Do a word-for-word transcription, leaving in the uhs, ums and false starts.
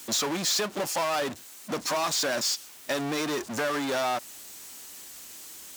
So we simplified the process and made it very uh,